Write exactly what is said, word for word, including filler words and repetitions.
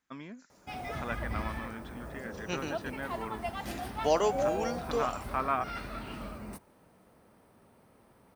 নামিয়ে খালাকে নামানো হয়েছিল, ঠিক আছে? এটা হচ্ছে চেন্নাইয়ের বড় বড় ভুল তো। থালা